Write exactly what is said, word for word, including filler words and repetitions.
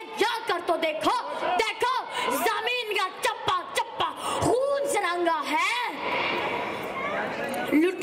याद कर तो देखो, देखो जमीन का चप्पा चप्पा खून से रंगा है।